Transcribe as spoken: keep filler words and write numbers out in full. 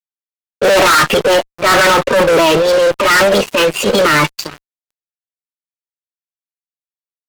Le rapide davano problemi in entrambi i sensi di marcia.